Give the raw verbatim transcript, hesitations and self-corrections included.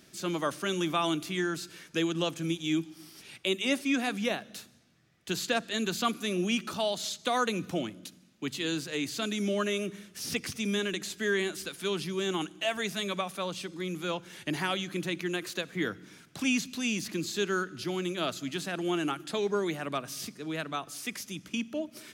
Some of our friendly volunteers, they would love to meet you. And if you have yet to step into something we call Starting Point, which is a Sunday morning sixty-minute experience that fills you in on everything about Fellowship Greenville and how you can take your next step here, please, please consider joining us. We just had one in October. We had about a, we had about sixty people